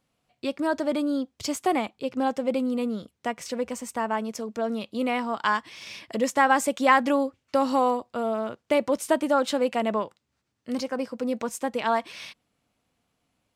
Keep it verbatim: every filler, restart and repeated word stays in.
Jakmile to vedení přestane, jakmile to vedení není, tak z člověka se stává něco úplně jiného a dostává se k jádru toho, uh, té podstaty toho člověka, nebo neřekla bych úplně podstaty, ale